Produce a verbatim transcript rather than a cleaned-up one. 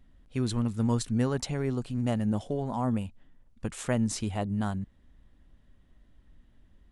He was one of the most military-looking men in the whole army, but friends he had none.